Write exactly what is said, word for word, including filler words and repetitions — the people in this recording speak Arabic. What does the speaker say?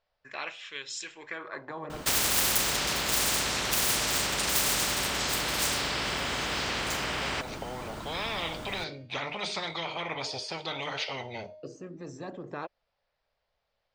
انت عارف في الصيف وكده بيبقى الجو هناك. في عونك آه، على طول. يعني طول السنة الجو حر، بس الصيف ده اللي وحش أوي هناك. الصيف بالذات، وانت عارف